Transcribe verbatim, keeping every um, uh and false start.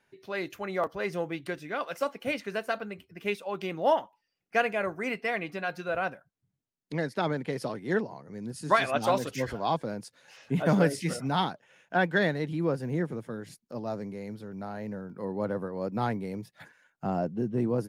play twenty-yard plays and we'll be good to go. That's not the case because that's not been the, the case all game long. Got to got to read it there, and he did not do that either. Yeah, it's not been the case all year long. I mean, this is right, just not an explosive offense. You that's know, it's just true. not. Uh, granted, he wasn't here for the first eleven games or nine or or whatever it was, nine games. Uh, th- he wasn't